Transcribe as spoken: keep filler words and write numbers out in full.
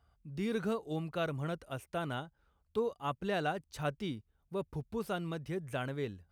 दीर्घ ओमकार म्हणत असताना तो आपल्याला छाती व फुफ्फुसांमध्ये जाणवेल.